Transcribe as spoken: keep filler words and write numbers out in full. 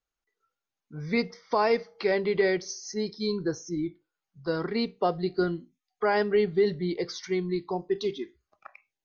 With five candidates seeking the seat, the Republican primary will be extremely competitive.